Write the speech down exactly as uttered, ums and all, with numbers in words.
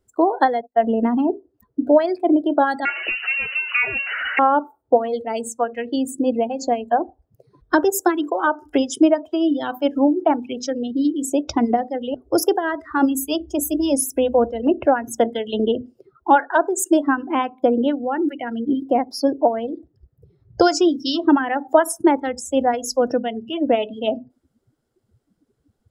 को अलग कर लेना है। बॉईल करने के बाद हाफ बॉइल्ड राइस वाटर ही इसमें रह जाएगा। अब इस पानी को आप फ्रिज में रख लें या फिर रूम टेम्परेचर में ही इसे ठंडा कर लें। उसके बाद हम इसे किसी भी स्प्रे बोतल में ट्रांसफ़र कर लेंगे और अब इसमें हम ऐड करेंगे one vitamin E capsule oil. तो जी ये हमारा फर्स्ट मेथड से राइस वाटर बनके रेडी है।